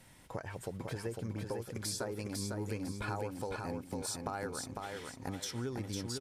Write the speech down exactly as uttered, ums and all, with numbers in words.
quite helpful because they can be both exciting and moving and powerful and inspiring. And it's really the